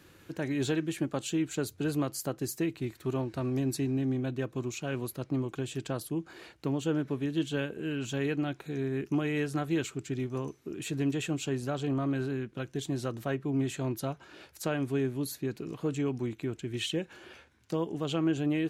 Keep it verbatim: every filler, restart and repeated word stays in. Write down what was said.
Tak, jeżeli byśmy patrzyli przez pryzmat statystyki, którą tam między innymi media poruszały w ostatnim okresie czasu, to możemy powiedzieć, że, że jednak moje jest na wierzchu, czyli bo siedemdziesiąt sześć zdarzeń mamy praktycznie za dwa i pół miesiąca w całym województwie, to chodzi o Bójki oczywiście, to uważamy, że nie,